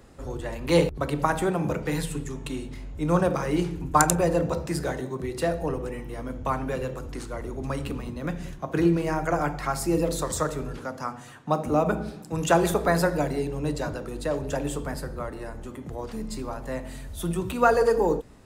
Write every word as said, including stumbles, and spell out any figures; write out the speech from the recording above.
हो जाएंगे। बाकी पांचवें नंबर पे है सुजुकी। इन्होंने भाई बानवे हजार बत्तीस गाड़ियों को बेचा है ऑल ओवर इंडिया में, बानवे हजार बत्तीस गाड़ियों को मई के महीने में। अप्रैल में यहाँ आंकड़ा अट्ठासी हजार सड़सठ यूनिट का था, मतलब उनचालीस सौ पैंसठ गाड़ियाँ इन्होंने ज़्यादा बेचा है, उनचालीस सौ पैंसठ गाड़ियाँ, जो कि बहुत ही अच्छी बात है। सुजुकी वाले देखो